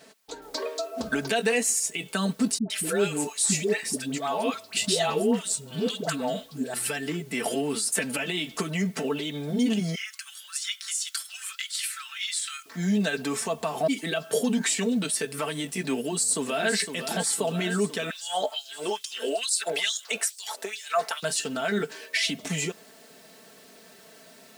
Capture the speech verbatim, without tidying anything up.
Le Dadès est un petit fleuve au sud-est du Maroc qui arrose notamment la vallée des Roses. Cette vallée est connue pour les milliers de rosiers qui s'y trouvent et qui fleurissent une à deux fois par an. La production de cette variété de roses sauvages est transformée localement en eau de rose, ou bien exportée à l'international chez plusieurs